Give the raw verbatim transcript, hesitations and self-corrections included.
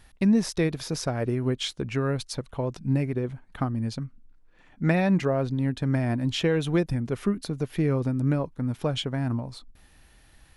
In this state of society, which the jurists have called negative communism, man draws near to man and shares with him the fruits of the field and the milk and the flesh of animals.